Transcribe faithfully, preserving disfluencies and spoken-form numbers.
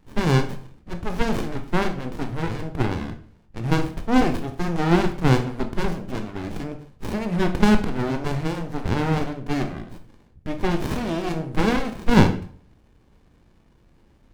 and the prevention of fragments of her empire. It has placed within the lifetime of the present generation seen her capital in the hands of our invaders, because we, in very fact,